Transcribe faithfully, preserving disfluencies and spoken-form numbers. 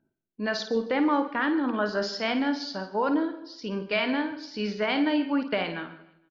N'escoltem el cant en les escenes segona, cinquena, sisena i vuitena.